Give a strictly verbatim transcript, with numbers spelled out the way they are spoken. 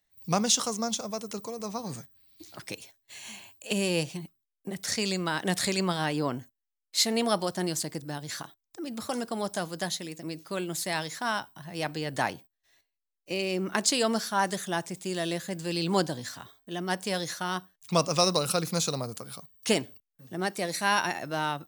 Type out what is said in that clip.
מה משך הזמן שעבדת על כל הדבר הזה? אוקיי. נתחיל עם, נתחיל עם הרעיון. שנים רבות אני עוסקת בעריכה. תמיד בכל מקומות העבודה שלי, תמיד כל נושא העריכה היה בידיי. עד שיום אחד החלטתי ללכת וללמוד עריכה. למדתי עריכה... זאת אומרת, עבדת בעריכה לפני שלמדת עריכה. כן. למדתי עריכה